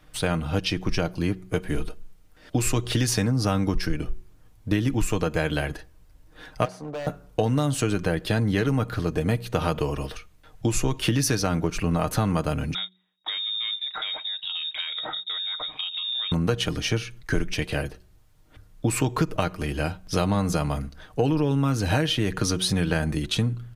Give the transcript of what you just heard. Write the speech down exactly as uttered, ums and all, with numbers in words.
susayan Haç'ı kucaklayıp öpüyordu. Uso kilisenin zangoçuydu. Deli Uso da derlerdi. Aslında ondan söz ederken yarım akıllı demek daha doğru olur. Uso kilise zangoçluğuna atanmadan önce yanında çalışır, körük çekerdi. Uso kıt aklıyla zaman zaman olur olmaz her şeye kızıp sinirlendiği için